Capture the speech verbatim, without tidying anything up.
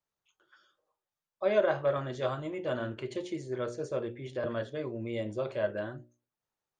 آیا رهبران جهانی می‌دانند که چه چیزی را سه سال پیش در مجمع عمومی امضا کرده‌اند؟